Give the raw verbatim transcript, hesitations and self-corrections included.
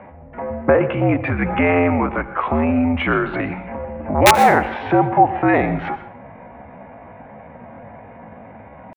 Making it to the game with a clean jersey. Why are simple things